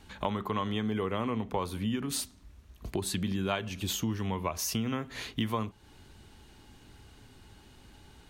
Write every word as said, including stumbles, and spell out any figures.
a uma economia melhorando no pós-vírus, possibilidade de que surja uma vacina e vantagem